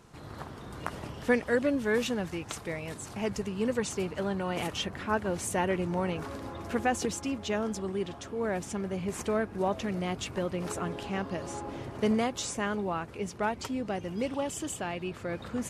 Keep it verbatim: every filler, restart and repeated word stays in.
For an urban version of the experience, head to the University of Illinois at Chicago Saturday morning. Professor Steve Jones will lead a tour of some of the historic Walter Netsch buildings on campus. The Netsch Soundwalk is brought to you by the Midwest Society for Acoustic